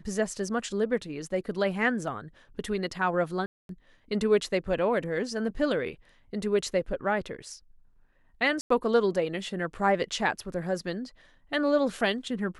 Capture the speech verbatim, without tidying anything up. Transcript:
possessed as much liberty as they could lay hands on between the Tower of London, into which they put orators, and the pillory, into which they put writers. Anne spoke a little Danish in her private chats with her husband, and a little French in her